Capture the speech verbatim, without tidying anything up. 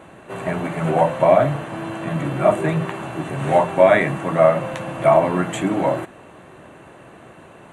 and we can walk by and do nothing. We can walk by and put a dollar or two up.